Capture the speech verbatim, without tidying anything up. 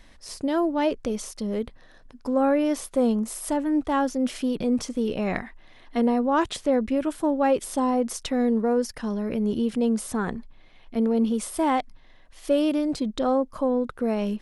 Snow white they stood, the glorious things seven thousand feet into the air, and I watched their beautiful white sides turn rose color in the evening sun, and when he set, fade into dull cold gray,